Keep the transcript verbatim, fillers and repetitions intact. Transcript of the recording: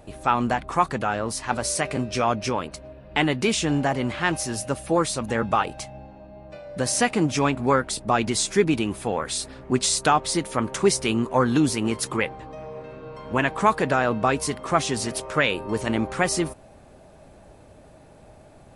He found that crocodiles have a second jaw joint, an addition that enhances the force of their bite. The second joint works by distributing force, which stops it from twisting or losing its grip. When a crocodile bites, it crushes its prey with an impressive